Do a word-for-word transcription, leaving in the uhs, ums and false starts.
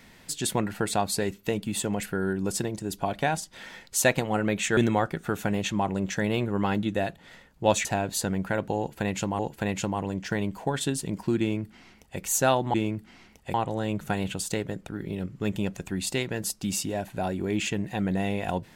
Just wanted to first off say thank you so much for listening to this podcast. Second, want to make sure you're in the market for financial modeling training. Remind you that Wall Street have some incredible financial model financial modeling training courses, including Excel modeling, modeling, financial statement through you know linking up the three statements, D C F, valuation, M and A, L.